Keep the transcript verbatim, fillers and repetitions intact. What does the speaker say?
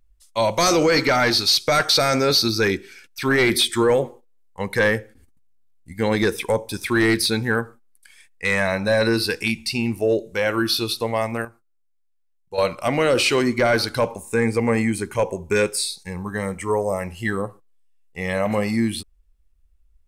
Uh, by the way, guys, the specs on this is a three eighths drill. Okay, you can only get up to three eighths in here, and that is an eighteen volt battery system on there. But I'm going to show you guys a couple things. I'm going to use a couple bits, and we're going to drill on here, and I'm going to use